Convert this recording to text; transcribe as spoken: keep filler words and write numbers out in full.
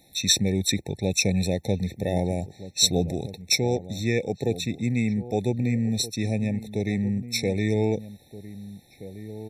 či smerujúcich potlačaniu základných práv a slobôd. Čo je oproti iným podobným stíhaniam, ktorým čelil,